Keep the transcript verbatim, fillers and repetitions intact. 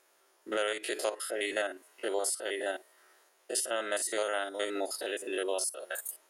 برای کتاب خریدن، لباس خریدن. اسم هم مسیحا رنگ‌های مختلف لباس دارد.